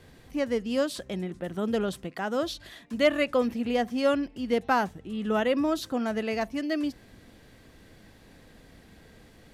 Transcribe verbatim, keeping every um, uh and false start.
de Dios en el perdón de los pecados, de reconciliación y de paz, y lo haremos con la delegación de mis